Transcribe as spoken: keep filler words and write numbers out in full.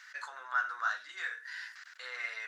como uma anomalia, é,